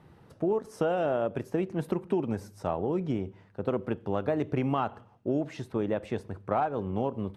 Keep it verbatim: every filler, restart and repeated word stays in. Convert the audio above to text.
Спор с представителями структурной социологии, которые предполагали примат общества или общественных правил, норм над